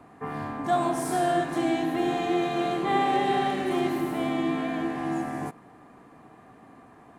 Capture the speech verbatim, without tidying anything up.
Dans ce divin